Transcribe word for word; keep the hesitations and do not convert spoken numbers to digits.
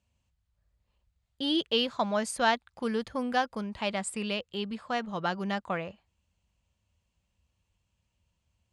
ই এই সময়ছোৱাত কুলোথুঙ্গা কোন ঠাইত আছিলে এই বিষয়ে ভবা গুণা কৰে।